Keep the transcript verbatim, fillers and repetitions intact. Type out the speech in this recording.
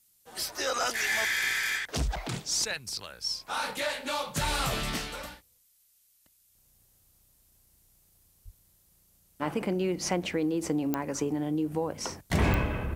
Still ugly, mo- Senseless. I get knocked down. I think a new century needs a new magazine and a new voice.